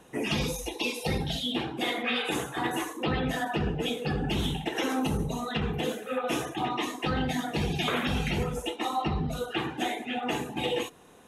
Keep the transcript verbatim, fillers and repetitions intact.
This is the key that makes us wind up with the beat. Come on, the girls all wind up and the boys all look but no they